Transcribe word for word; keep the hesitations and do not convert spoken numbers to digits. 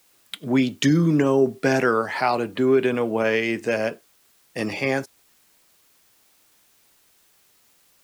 we do know better how to do it in a way that enhances